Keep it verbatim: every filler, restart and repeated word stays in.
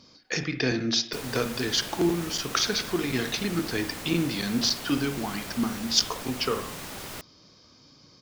evidenced that the school successfully acclimated Indians to the white man's culture.